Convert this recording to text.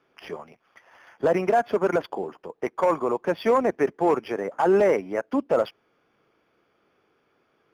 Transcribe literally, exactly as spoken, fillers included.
La ringrazio per l'ascolto e colgo l'occasione per porgere a lei e a tutta la